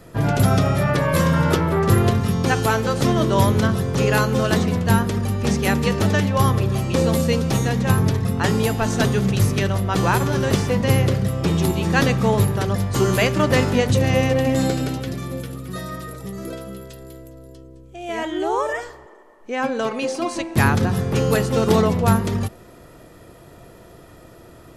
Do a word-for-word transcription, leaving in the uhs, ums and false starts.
Da quando sono donna, girando la città, fischiar dietro dagli uomini mi son sentita già. Al mio passaggio fischiano, ma guardano il sedere, mi giudicano e contano sul metro del piacere. E allora? E allora mi son seccata in questo ruolo qua.